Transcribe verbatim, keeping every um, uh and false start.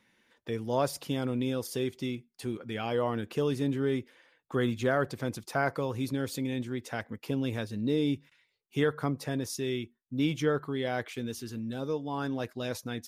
They lost Keanu Neal, safety, to the I R and Achilles injury. Grady Jarrett, defensive tackle, he's nursing an injury. Tack McKinley has a knee. Here come Tennessee. Knee-jerk reaction. This is another line like last night's